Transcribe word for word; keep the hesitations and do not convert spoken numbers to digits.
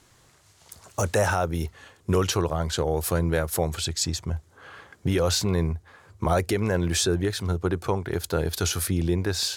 Og der har vi nul tolerance over for enhver form for sexisme. Vi er også sådan en meget gennemanalyseret virksomhed på det punkt, efter, efter Sofie Lindes